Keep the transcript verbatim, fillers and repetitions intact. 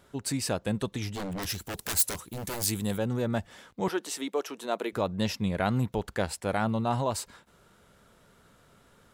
sa tento týždeň v našich podcastoch intenzívne venujeme. Môžete si vypočuť napríklad dnešný ranný podcast Ráno nahlas.